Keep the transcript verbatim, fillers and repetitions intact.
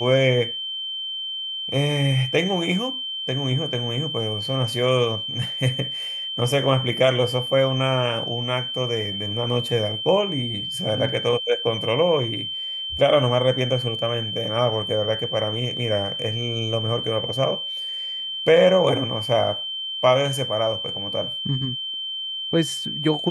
Pues eh, tengo un hijo, tengo un hijo, tengo un hijo, pero eso nació, no sé cómo explicarlo, eso fue una, un acto de, de una noche de alcohol y o sea, la verdad que todo se descontroló y claro, no me arrepiento absolutamente de nada porque de verdad que para mí, mira, es lo mejor que me ha pasado, pero bueno, no, o sea, padres separados, pues como tal. Ujú. Pues yo